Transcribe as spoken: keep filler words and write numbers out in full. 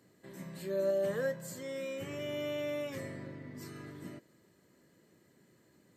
dry your tears.